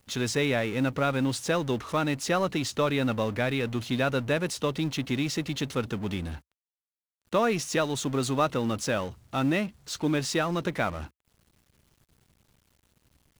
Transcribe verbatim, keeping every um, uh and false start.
чрез Ей Ай е направено с цел да обхване цялата история на България до хиляда деветстотин четиридесет и четвърта година. То е изцяло с образователна цел, а не с комерциална такава.